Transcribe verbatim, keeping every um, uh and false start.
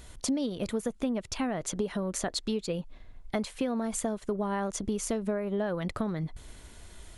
To me it was a thing of terror to behold such beauty, and feel myself the while to be so very low and common.